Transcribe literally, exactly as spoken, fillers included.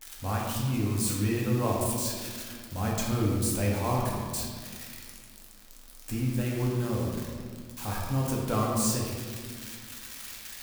My heels reared aloft, my toes they hearkened. Thee they would know, hath not the dancing.